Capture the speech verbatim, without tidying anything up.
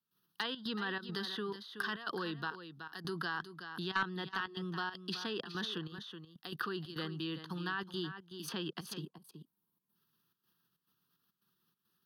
ꯑꯩꯒꯤ ꯃꯔꯝꯗꯁꯨ ꯈꯔ ꯑꯣꯏꯕ ꯑꯗꯨꯒ ꯌꯥꯝꯅ ꯇꯥꯅꯤꯡꯕ ꯏꯁꯩ ꯑꯃꯁꯨꯅꯤ ꯑꯩꯈꯣꯏꯒꯤ ꯔꯟꯕꯤꯔ ꯊꯧꯅꯥꯒꯤ ꯏꯁꯩ ꯑꯁꯤ꯫